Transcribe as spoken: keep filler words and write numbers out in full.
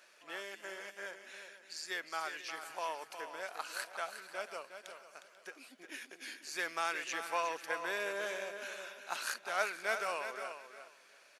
نه ز مرج فاطمه اختر نداد، ز مرج فاطمه اختر نداد.